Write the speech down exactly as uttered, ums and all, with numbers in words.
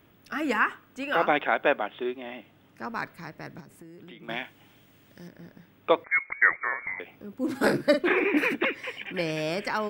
อ้ยะจริงเหรอเก้าบาทขายแปดบาทซื้อไงเก้าบาทขายแปดบาทซื้อจริงไหมก็พูดหน่อยแหมจะเอา